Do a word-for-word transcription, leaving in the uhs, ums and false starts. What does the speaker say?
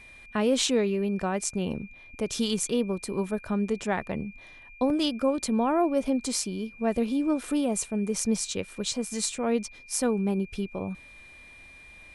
I assure you in God's name that he is able to overcome the dragon. Only go tomorrow with him to see whether he will free us from this mischief which has destroyed so many people."